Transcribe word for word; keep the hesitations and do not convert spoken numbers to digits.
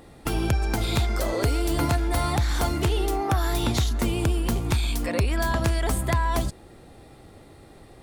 Коли мене обіймаєш ти, крила